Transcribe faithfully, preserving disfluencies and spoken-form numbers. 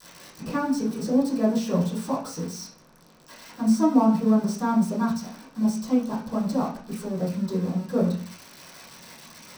Count it is altogether short of foxes, and someone who understands the matter must take that point up before they can do any good.